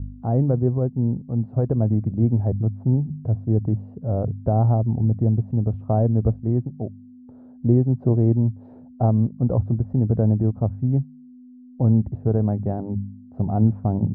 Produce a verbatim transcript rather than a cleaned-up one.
ein, weil wir wollten uns heute mal die Gelegenheit nutzen, dass wir dich äh, da haben, um mit dir ein bisschen über das Schreiben, über das Lesen, oh, Lesen zu reden ähm, und auch so ein bisschen über deine Biografie. Und ich würde mal gern zum Anfang